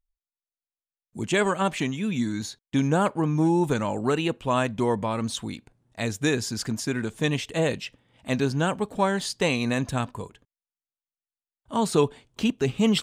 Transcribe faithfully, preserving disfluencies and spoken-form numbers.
Whichever option you use, do not remove an already applied door bottom sweep, as this is considered a finished edge and does not require stain and top coat. Also, keep the hinge